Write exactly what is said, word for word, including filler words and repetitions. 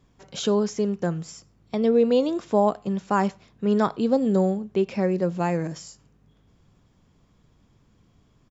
show symptoms and the remaining four in five may not even know they carry the virus